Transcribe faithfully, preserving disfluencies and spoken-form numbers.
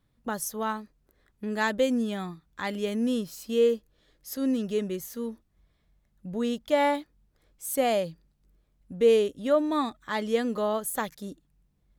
Kpasua nga abe nyi aliɛ ni fie su niggembe su bwikɛ sɛ be yɔmɔ aliɛ gɔ saki